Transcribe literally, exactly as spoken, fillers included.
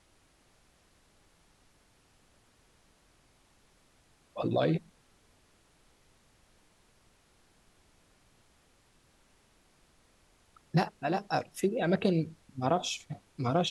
والله. لا لا، في اماكن ما اعرفش ما اعرفش